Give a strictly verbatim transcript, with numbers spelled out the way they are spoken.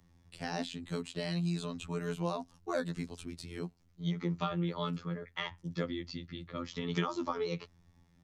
Cash and Coach Danny, he's on Twitter as well. Where can people tweet to you? You can find me on Twitter at W T P Coach Danny. You can also find me at